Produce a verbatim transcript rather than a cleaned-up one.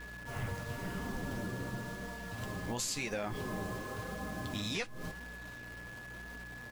We'll see, though. Yep.